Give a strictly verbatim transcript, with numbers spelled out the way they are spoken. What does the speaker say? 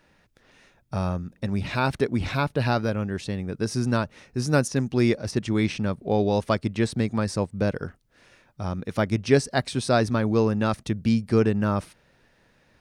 Um, and we have to we have to have that understanding that this is not this is not simply a situation of, oh, well, if I could just make myself better, um, if I could just exercise my will enough to be good enough,